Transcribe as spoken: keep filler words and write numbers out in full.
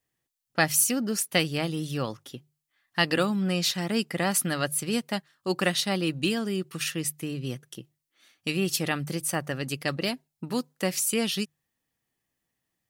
Повсюду стояли елки. Огромные шары красного цвета украшали белые пушистые ветки. Вечером тридцатого декабря будто все жители